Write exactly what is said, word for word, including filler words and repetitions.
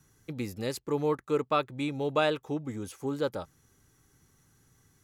Business promote करपाक बी mobile खूब useful जाता.